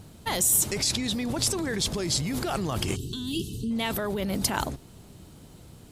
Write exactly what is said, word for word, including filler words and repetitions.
Yes. Excuse me, what's the weirdest place you've gotten lucky? I never win and tell.